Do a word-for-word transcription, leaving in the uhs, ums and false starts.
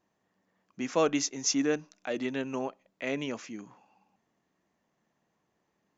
Before this incident, I didn't know any of you.